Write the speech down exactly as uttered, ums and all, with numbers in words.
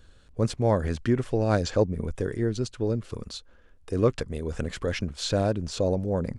Once more his beautiful eyes held me with their irresistible influence. They looked at me with an expression of sad and solemn warning.